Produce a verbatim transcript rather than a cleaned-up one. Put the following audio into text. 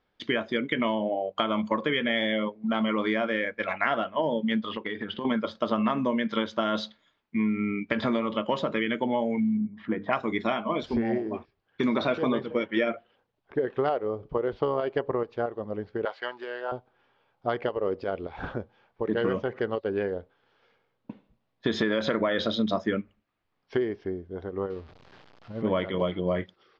inspiración que no, a lo mejor te viene una melodía de, de la nada, ¿no? Mientras lo que dices tú, mientras estás andando, mientras estás mmm, pensando en otra cosa, te viene como un flechazo quizá, ¿no? Es como sí. que nunca sabes cuándo te puede pillar. Que, claro, por eso hay que aprovechar, cuando la inspiración llega, hay que aprovecharla, porque sí, hay veces que no te llega. Sí, sí, debe ser guay esa sensación. Sí, sí, desde luego. Qué guay, qué guay, qué guay.